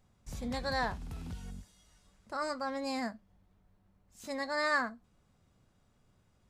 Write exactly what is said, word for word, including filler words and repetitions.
死んでくれ。タンのために死んでくれ。